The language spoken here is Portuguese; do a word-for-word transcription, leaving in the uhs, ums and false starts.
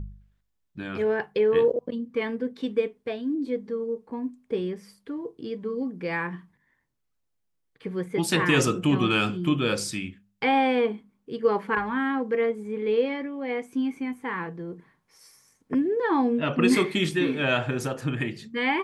Eu, né? É, eu entendo que depende do contexto e do lugar que você com tá. certeza, Então, tudo, né? assim, Tudo é assim. é igual falam, ah, o brasileiro é assim, assim, assado. Não, É, por isso eu quis. de- É, exatamente. né?